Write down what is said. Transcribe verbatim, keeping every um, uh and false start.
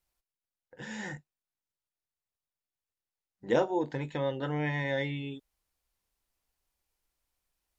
Ya, pues tenéis que mandarme ahí.